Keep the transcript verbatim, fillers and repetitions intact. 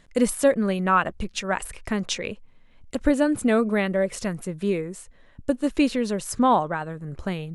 It is certainly not a picturesque country. It presents no grand or extensive views, but the features are small rather than plain.